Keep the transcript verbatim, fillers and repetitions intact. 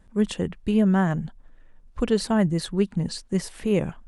Richard, be a man. Put aside this weakness, this fear,